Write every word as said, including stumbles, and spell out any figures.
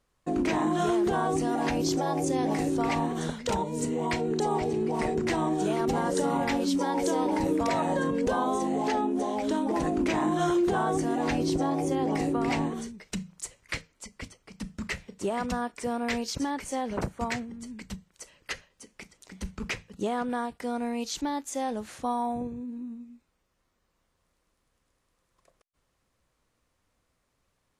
Till I reach my telephone. Yeah, I'm about to reach my telephone. Till I reach my telephone. Yeah, I'm not gonna reach my telephone. Yeah, I'm not gonna reach my telephone.